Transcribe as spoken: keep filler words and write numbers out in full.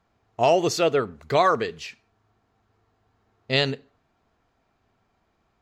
all this other garbage. And